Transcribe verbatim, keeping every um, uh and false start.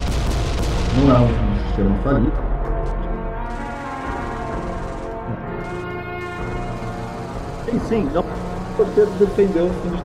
Não é um sistema falido. Sim, sim, não. Você defendeu o